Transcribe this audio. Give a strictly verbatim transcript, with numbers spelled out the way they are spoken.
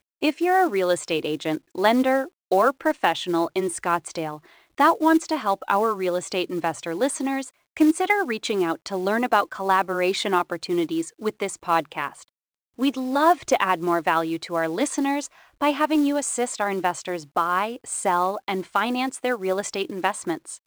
If you're a real estate agent, lender, or professional in Scottsdale that wants to help our real estate investor listeners, consider reaching out to learn about collaboration opportunities with this podcast. We'd love to add more value to our listeners by having you assist our investors buy, sell, and finance their real estate investments.